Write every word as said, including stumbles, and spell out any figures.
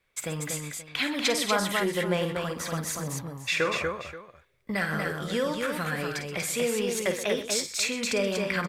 things, things. Can we just Can run, just run through the main points, points once more? Sure. sure. Now, now you'll, you'll provide a series of eight two-day encompassing